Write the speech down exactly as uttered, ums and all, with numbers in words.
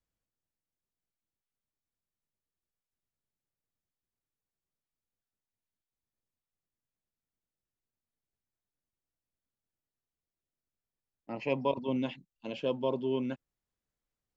انا شايف برضو ان احنا انا شايف برضو ان